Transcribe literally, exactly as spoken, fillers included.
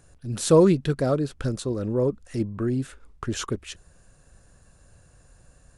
And so he took out his pencil and wrote a brief prescription.